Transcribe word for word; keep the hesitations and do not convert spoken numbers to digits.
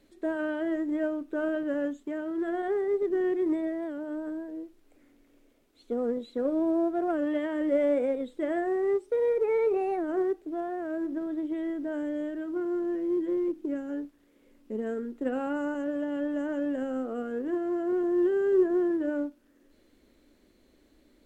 Stad tavas jaunas burnea Son sover alle sestere at vad dos judar vaidekjal ram tra la la la la la la